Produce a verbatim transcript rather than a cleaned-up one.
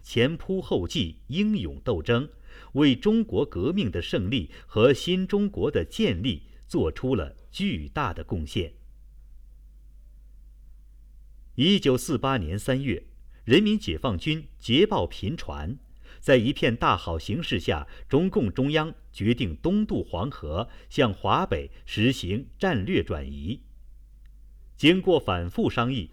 前仆后继，英勇斗争，为中国革命的胜利和新中国的建立做出了巨大的贡献。一九四八年三月，人民解放军捷报频传，在一片大好形势下，中共中央决定东渡黄河，向华北实行战略转移。经过反复商议，